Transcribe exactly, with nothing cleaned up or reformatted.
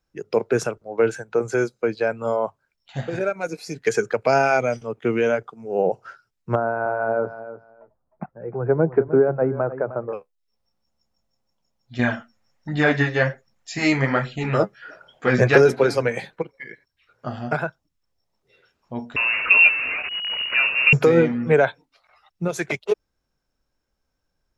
y torpes al moverse, entonces pues ya no, pues era más difícil que se escaparan o que hubiera como más, ¿cómo se llama? Que estuvieran ahí más cazando. Ya, ya, ya, ya, sí, me imagino. ¿No? Pues entonces ya por eso me... Porque... Ajá. Ajá. Ok. Entonces, sí. Mira, no sé qué quiero.